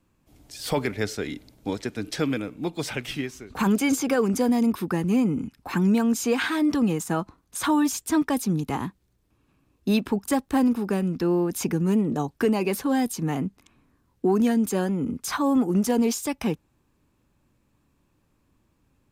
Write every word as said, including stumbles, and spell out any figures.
소개를 해서 뭐 어쨌든 처음에는 먹고 살기 위해서. 광진 씨가 운전하는 구간은 광명시 하안동에서 서울시청까지입니다. 이 복잡한 구간도 지금은 너끈하게 소화하지만 오 년 전 처음 운전을 시작할 때